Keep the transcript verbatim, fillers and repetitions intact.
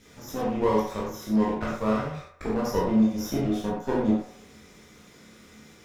Ancien joueur traditionnel Afar commence à bénéficier de son premier